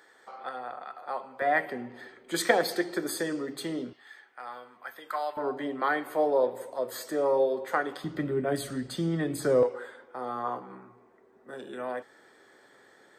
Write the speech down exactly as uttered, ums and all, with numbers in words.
uh, out and back and just kind of stick to the same routine. Um, I think all of them are being mindful of, of still trying to keep into a nice routine, and so, um, you know, I